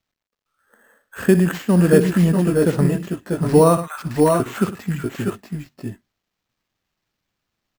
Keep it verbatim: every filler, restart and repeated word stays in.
Réduction de la Réduction signature, de la signature thermique, voire, voire furtivité. furtivité.